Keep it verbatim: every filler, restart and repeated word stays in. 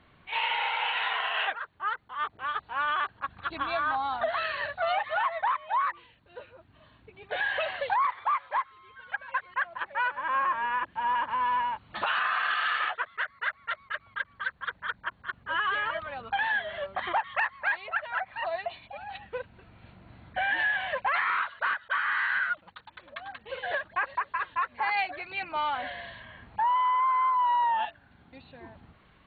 Give me a mom. Give me Hey, give me a mom. What? Your shirt.